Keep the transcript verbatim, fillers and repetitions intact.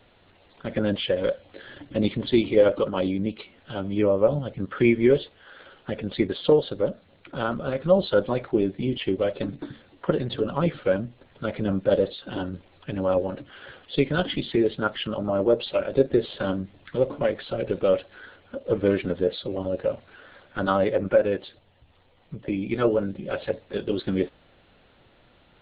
I can then share it. And you can see here I've got my unique um, U R L. I can preview it. I can see the source of it. Um, and I can also, like with YouTube, I can put it into an iframe and I can embed it um, anywhere I want. So you can actually see this in action on my website. I did this, um, I got quite excited about a version of this a while ago. And I embedded the, you know when I said that there was going to be a